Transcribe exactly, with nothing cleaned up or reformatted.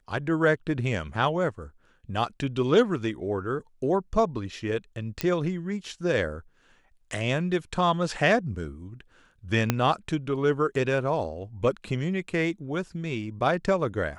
I directed him, however, not to deliver the order or publish it until he reached there, and if Thomas had moved, then not to deliver it at all, but communicate with me by telegraph.